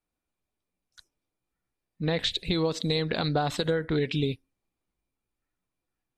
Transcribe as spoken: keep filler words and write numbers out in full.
Next he was named ambassador to Italy.